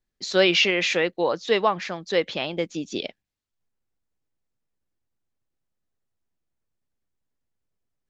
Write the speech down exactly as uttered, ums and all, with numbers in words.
所以是水果最旺盛、最便宜的季节。